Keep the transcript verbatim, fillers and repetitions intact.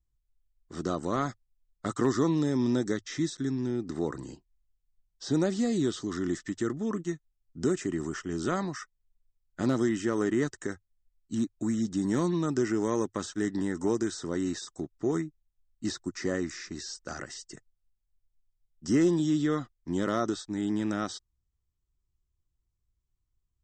Вдова, окруженная многочисленную дворней. Сыновья ее служили в Петербурге, дочери вышли замуж. Она выезжала редко и уединенно доживала последние годы своей скупой и скучающей старости. День ее, нерадостный и ненастный,